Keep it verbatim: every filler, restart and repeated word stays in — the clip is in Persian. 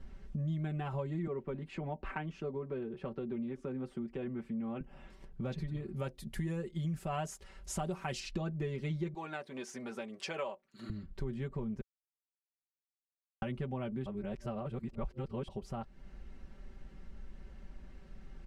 نیمه نهایی اروپا لیگ شما پنج تا گل به شاختار دونیتسک زدیم و صعود کردیم به فینال و توی و توی این فصل صد و هشتاد دقیقه یه گل نتونستیم بزنیم. چرا؟ توجیه کنته برای اینکه مربیش بود رئیس سبب خب سخت